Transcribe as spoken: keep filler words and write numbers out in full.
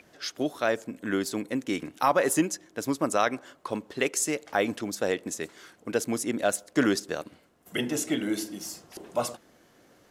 spruchreifen Lösung entgegen. Aber es sind, das muss man sagen, komplexe Eigentumsverhältnisse. Und das muss eben erst gelöst werden. Wenn das gelöst ist, was